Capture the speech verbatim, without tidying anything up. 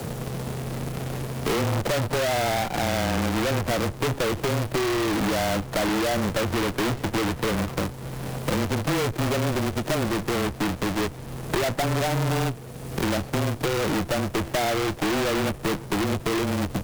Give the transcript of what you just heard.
En cuanto a, a digamos, la respuesta de gente y la calidad, me parece que lo que dice creo que fue mejor. En el sentido estrictamente musical, te puedo decir, porque era tan grande el asunto y tan pesado que hubo algunos pequeños problemas musicales